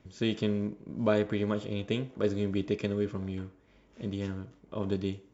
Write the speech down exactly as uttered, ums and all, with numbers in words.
so you can buy pretty much anything but it's going to be taken away from you at the end of the day